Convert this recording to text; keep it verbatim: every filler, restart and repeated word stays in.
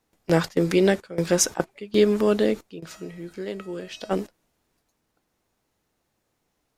Nach dem Wiener Kongress abgegeben wurde, ging von Hügel in Ruhestand.